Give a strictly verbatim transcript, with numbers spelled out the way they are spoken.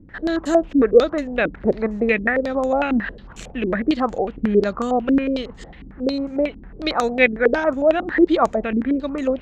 ถ้าถ้าสมมุติว่าเป็นแบบหักเงินเดือนได้ไหม? เพราะว่า หรือว่าให้พี่ทำโอที แล้วก็ไม่ ไม่ ไม่ ไม่เอาเงินก็ได้ เพราะว่าถ้าให้พี่ออกไปตอนนี้พี่ก็ไม่รู้